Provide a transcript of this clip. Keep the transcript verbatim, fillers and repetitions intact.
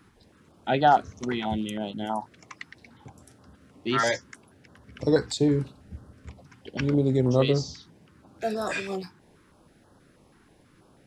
I got three on me right now. These. All right. I got two. You need me to get another? Chase. I got one.